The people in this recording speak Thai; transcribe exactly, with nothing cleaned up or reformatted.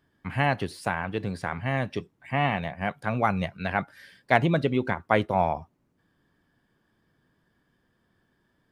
ห้าจุดสาม จนถึง สามสิบห้าจุดห้า เนี่ยครับทั้งวันเนี่ยนะครับการที่มันจะมีโอกาสไปต่อ